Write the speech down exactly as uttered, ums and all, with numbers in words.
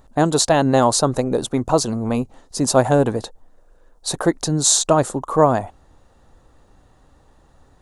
I understand now something that has been puzzling me since I heard of it. Sir Crichton's stifled cry.